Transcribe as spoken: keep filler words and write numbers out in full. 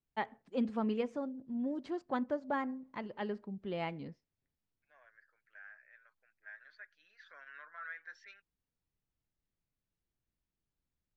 Ah, ¿en tu familia son muchos? ¿Cuántos van a, a los cumpleaños? No, en mis cumplea- en los cumpleaños aquí son normalmente cinco.